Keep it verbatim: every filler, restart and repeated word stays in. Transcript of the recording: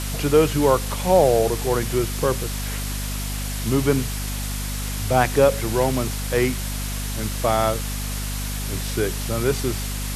to those who are called according to his purpose. Moving back up to Romans eight and five and six. Now this is